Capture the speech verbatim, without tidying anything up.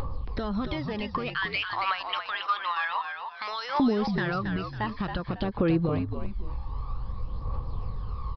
তহতে যেনেকৈ আদেশ অমান্য কৰিব নোৱাৰ ময়ো মোৰ ছাৰক বিশ্বাসঘাতকতা কৰিব